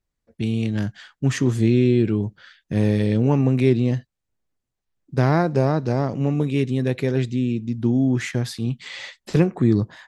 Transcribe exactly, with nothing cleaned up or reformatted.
Pena, um chuveiro, é, uma mangueirinha. Dá, dá, dá. Uma mangueirinha daquelas de, de ducha, assim, tranquilo.